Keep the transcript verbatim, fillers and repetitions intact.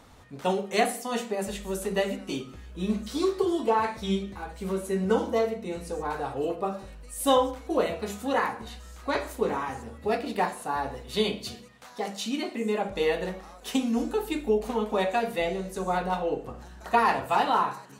Então essas são as peças que você deve ter. E em quinto lugar aqui, a que você não deve ter no seu guarda-roupa, são cuecas furadas. Cueca furada, cueca esgarçada, gente, que atire a primeira pedra quem nunca ficou com uma cueca velha no seu guarda-roupa. Cara, vai lá,